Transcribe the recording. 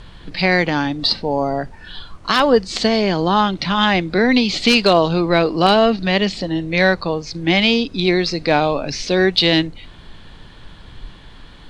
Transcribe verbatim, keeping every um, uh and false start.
paradigms for, I would say, a long time. Bernie Siegel, who wrote Love, Medicine, and Miracles many years ago, a surgeon